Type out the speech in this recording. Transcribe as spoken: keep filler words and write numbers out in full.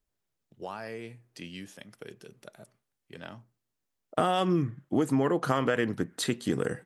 Why do you think they did that? You know? Um, with Mortal Kombat in particular.